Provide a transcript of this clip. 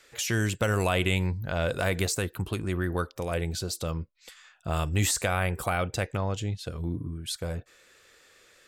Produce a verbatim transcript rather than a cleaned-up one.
textures, better lighting. Uh, I guess they completely reworked the lighting system. Um, new sky and cloud technology. So ooh, sky.